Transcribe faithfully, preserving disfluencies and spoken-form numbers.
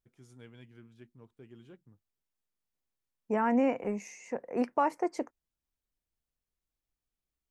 Herkesin evine girebilecek bir noktaya gelecek mi? Yani e, şu, ilk başta